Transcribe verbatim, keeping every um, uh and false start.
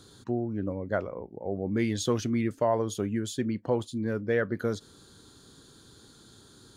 You know, I got uh, over a million social media followers, so you'll see me posting uh, there because